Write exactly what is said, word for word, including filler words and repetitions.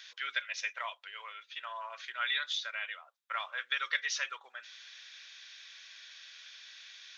computer ne sai troppo, io fino, fino a lì non ci sarei arrivato, però è vero che ti sei documentato.